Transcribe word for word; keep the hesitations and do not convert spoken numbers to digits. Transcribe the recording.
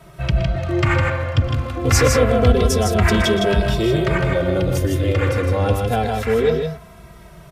What's up, everybody? It's Afro D J Mac here. We got another free Ableton Live pack for you.